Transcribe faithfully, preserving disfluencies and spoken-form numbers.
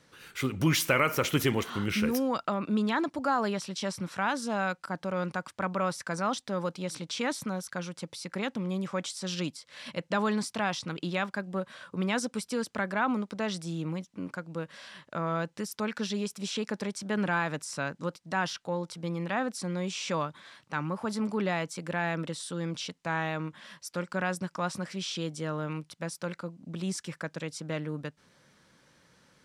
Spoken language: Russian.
Что, будешь стараться, а что тебе может помешать? Ну, меня напугала, если честно, фраза, которую он так в проброс сказал, что вот если честно, скажу тебе по секрету, мне не хочется жить. Это довольно страшно. И я как бы... У меня запустилась программа, ну подожди, мы как бы... Э, ты столько же есть вещей, которые тебе нравятся. Вот да, школа тебе не нравится, но еще. Там мы ходим гулять, играем, рисуем, читаем, столько разных классных вещей делаем, у тебя столько близких, которые тебя любят.